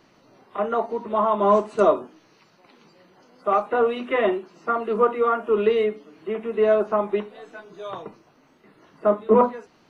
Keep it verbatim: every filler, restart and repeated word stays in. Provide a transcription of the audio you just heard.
Annakut Maha Mahotsav. So after weekend, some devotee want to leave due to their some business and job. Some devotees